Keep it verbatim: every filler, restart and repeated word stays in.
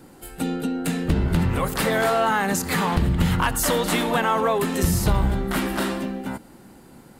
North Carolina's coming, I told you when I wrote this song.